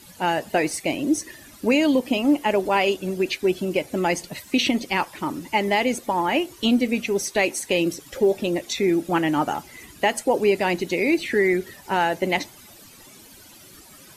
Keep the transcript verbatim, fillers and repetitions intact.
uh, those schemes, we're looking at a way in which we can get the most efficient outcome, and that is by individual state schemes talking to one another. That's what we are going to do through uh, the National